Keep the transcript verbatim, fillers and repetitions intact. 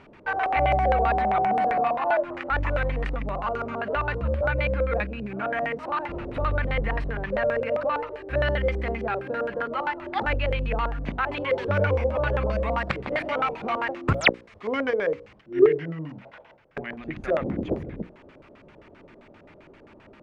So watching my music go hard. I'm doing this one for all of my dogs. I make a record, you know that it's hot. twelve on the dash, but I never get caught. Feel this change, I feel the lot. I get a yacht. I need a short of a road of my body. This one I'm plot. Cool demek. Çıkacağım.